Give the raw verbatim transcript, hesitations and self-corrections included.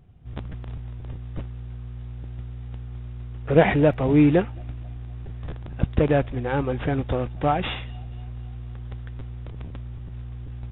رحلة طويلة ابتدأت من عام ألفين وثلاثة عشر